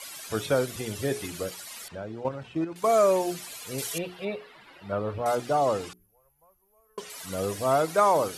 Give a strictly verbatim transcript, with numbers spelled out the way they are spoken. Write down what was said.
for seventeen fifty. But now you want to shoot a bow, eh, eh, eh. Another five dollars. Another five dollars.